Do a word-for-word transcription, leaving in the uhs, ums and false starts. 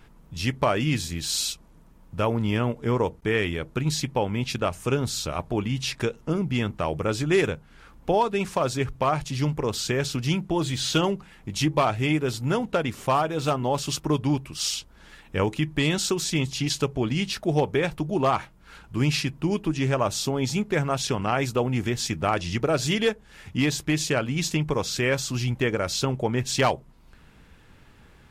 de países da União Europeia, principalmente da França, a política ambiental brasileira, podem fazer parte de um processo de imposição de barreiras não tarifárias a nossos produtos. É o que pensa o cientista político Roberto Goulart, do Instituto de Relações Internacionais da Universidade de Brasília e especialista em processos de integração comercial.